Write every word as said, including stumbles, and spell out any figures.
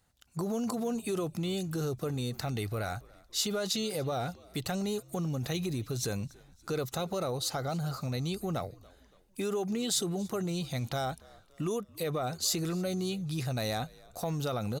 गुबुन गुबुन इउरपनि गोहोफोरनि थान्दैफोरा शिवाजी एबा बिथांनि उनमोन्थायगिरिफोरजों गोरोबथाफोराव सागान होखांनायनि उनाव इउरपनि सुबुंफोरनि हेंथा लुट एबा सिग्रोमनायनि गिहोनाया खम जालांनो